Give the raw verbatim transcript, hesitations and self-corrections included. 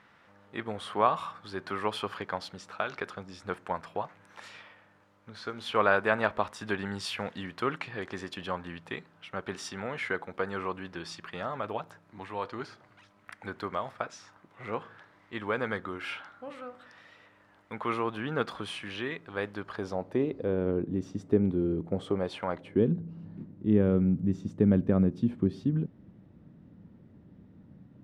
Et bonsoir, vous êtes toujours sur Fréquence Mistral quatre-vingt-dix-neuf point trois. Nous sommes sur la dernière partie de l'émission I U Talk avec les étudiants de l'I U T. Je m'appelle Simon et je suis accompagné aujourd'hui de Cyprien à ma droite. Bonjour à tous. De Thomas en face. Bonjour. Et Louane à ma gauche. Bonjour. Donc aujourd'hui, notre sujet va être de présenter euh, les systèmes de consommation actuels et euh, des systèmes alternatifs possibles.